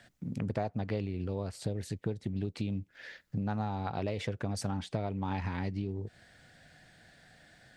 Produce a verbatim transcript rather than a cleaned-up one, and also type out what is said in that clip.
بتاعت مجالي اللي هو السايبر سيكيورتي بلو تيم، ان انا الاقي شركة مثلا اشتغل معاها عادي.